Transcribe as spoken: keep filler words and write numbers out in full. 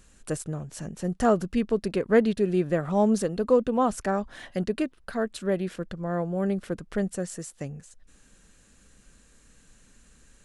this nonsense and tell the people to get ready to leave their homes and to go to Moscow and to get carts ready for tomorrow morning for the princess's things.